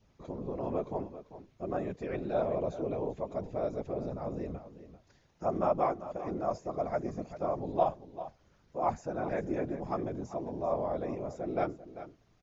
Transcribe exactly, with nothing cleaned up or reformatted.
خذوا ذنوبكم ومن يطع الله ورسوله فقد فاز فوزا عظيما. أما بعد، فإن أصدق الحديث كتاب الله، وأحسن الهدي هدي محمد صلى الله عليه وسلم،